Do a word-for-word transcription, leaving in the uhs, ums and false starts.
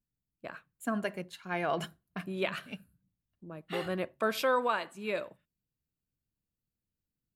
Yeah. Sounds like a child. Yeah. I'm like, well, then it for sure was you.